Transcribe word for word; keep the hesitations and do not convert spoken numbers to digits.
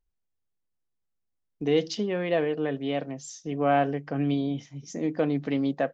De hecho, yo voy a ir a verla el viernes, igual con mi, con mi primita.